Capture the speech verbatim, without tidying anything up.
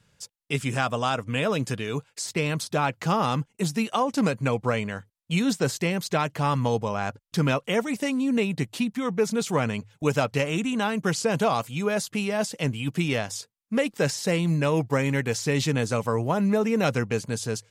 If you have a lot of mailing to do, Stamps dot com is the ultimate no-brainer. Use the Stamps dot com mobile app to mail everything you need to keep your business running with up to eighty-nine percent off U S P S and U P S. Make the same no-brainer decision as over one million other businesses